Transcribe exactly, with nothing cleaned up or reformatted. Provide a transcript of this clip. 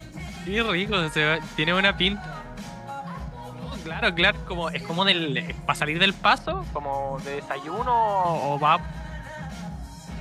Qué rico, se ve- tiene buena pinta. No, claro, claro, como, es como del, para salir del paso, como de desayuno o va